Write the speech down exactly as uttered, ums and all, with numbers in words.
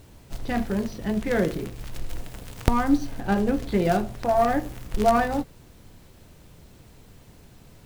temperance, and purity. Forms a nutria for loyal